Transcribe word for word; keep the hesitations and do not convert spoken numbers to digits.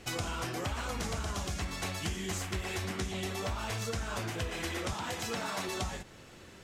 Round, round, round, you spin me right round, baby, right round.